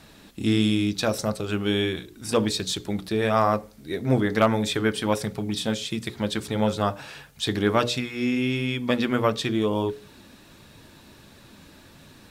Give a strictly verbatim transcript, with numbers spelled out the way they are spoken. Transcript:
i czas na to, żeby zdobyć te trzy punkty, a jak mówię, gramy u siebie przy własnej publiczności, tych meczów nie można przegrywać i będziemy walczyli o